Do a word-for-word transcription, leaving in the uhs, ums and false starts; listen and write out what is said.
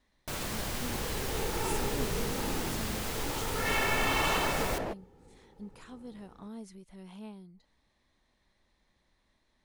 and covered her eyes with her hand.